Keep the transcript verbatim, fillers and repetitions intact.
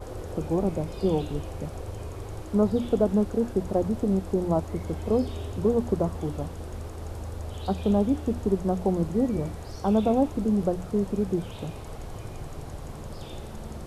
города и области. Но жить под одной крышей с родительницей и младшей сестрой было куда хуже. Остановившись перед знакомой дверью, она дала себе небольшую передышку.